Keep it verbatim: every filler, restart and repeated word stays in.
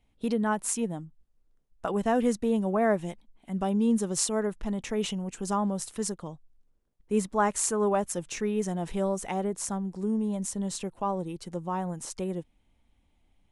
He did not see them, but without his being aware of it, and by means of a sort of penetration which was almost physical, these black silhouettes of trees and of hills added some gloomy and sinister quality to the violent state of